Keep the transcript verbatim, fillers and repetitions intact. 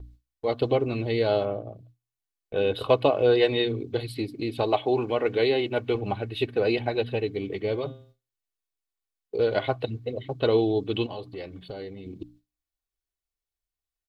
واعتبرنا ان هي آه، خطأ، آه، يعني بحيث يس- يصلحوه المرة الجاية، ينبهوا ما حدش يكتب أي حاجة خارج الإجابة، آه، حتى حتى لو بدون قصد يعني، فيعني